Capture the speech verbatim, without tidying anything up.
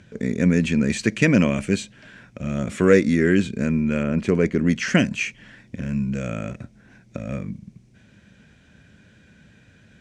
image, and they stick him in office uh, for eight years and uh, until they could retrench. And uh, uh,